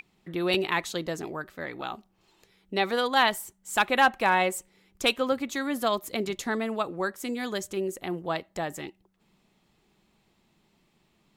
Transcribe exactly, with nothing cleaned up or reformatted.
doing actually doesn't work very well. Nevertheless, suck it up, guys. Take a look at your results and determine what works in your listings and what doesn't.